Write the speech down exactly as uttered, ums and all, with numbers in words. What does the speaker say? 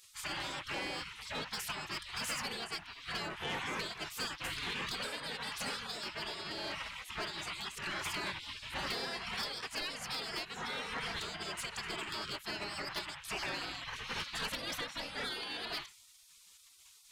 So I showed myself that this is when he was like, you know, really good sucks. You know, a little bit too late when I, when I was in high school, so, uh, it's always been a little bit more organic, something that I'm looking for, organic, so, uh, do you find yourself like that?